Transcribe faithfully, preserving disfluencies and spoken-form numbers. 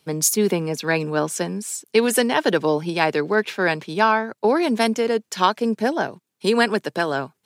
and soothing as Rainn Wilson's, it was inevitable he either worked for N P R or invented a talking pillow. He went with the pillow.